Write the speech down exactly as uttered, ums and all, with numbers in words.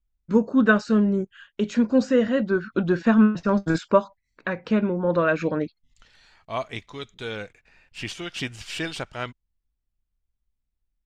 Beaucoup d'insomnie. Et tu me conseillerais de, de faire ma séance de sport à quel moment dans la journée? Ah, écoute, euh, c'est sûr que c'est difficile, ça prend